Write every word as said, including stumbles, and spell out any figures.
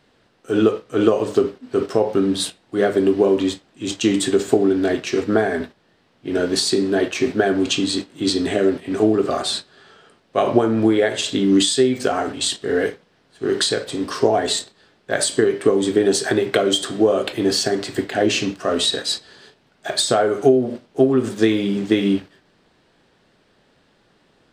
a lot, a lot of the, the problems we have in the world is, is due to the fallen nature of man. You know, the sin nature of man, which is, is inherent in all of us. But when we actually receive the Holy Spirit through accepting Christ, that Spirit dwells within us and it goes to work in a sanctification process. So all all of the the